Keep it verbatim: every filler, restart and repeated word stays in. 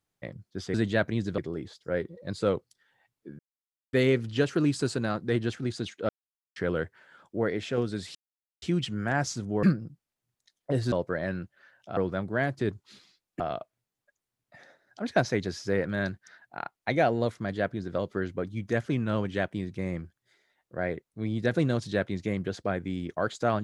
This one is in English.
to say it's a Japanese developer at least, right? And so they've just released this announce. They just released this uh, trailer where it shows this huge, massive world. This developer and uh, them. Granted, uh, I'm just gonna say, just say it, man. Uh, I got love for my Japanese developers, but you definitely know a Japanese game, right? Well, you definitely know it's a Japanese game just by the art style and